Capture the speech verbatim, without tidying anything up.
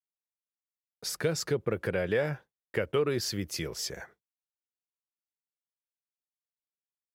Сказка про короля, который светился.